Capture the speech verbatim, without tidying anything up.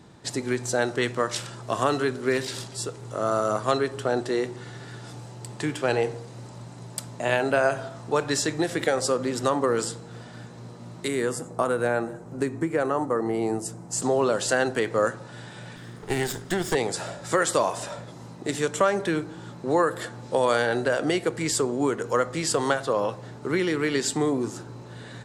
sixty grit sandpaper, one hundred grit, uh, one hundred twenty, two twenty. And uh, what the significance of these numbers is, other than the bigger number means smaller sandpaper, is two things. First off, if you're trying to work or and uh, make a piece of wood or a piece of metal really really smooth,